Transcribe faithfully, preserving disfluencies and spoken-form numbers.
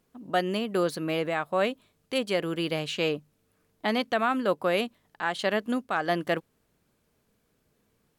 બંને ડોઝ મેળવ્યા હોય તે જરૂરી રહેશે અને તમામ લોકોએ આ શરતનું પાલન કરવું